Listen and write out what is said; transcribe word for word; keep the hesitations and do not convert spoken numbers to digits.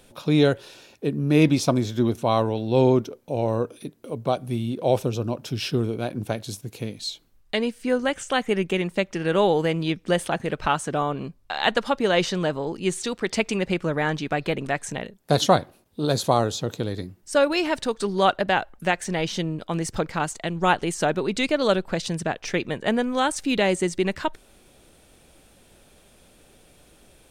clear. It may be something to do with viral load, or it, but the authors are not too sure that that in fact is the case. And if you're less likely to get infected at all, then you're less likely to pass it on. At the population level, you're still protecting the people around you by getting vaccinated. That's right. Less virus circulating. So we have talked a lot about vaccination on this podcast, and rightly so, but we do get a lot of questions about treatment. And then the last few days, there's been a couple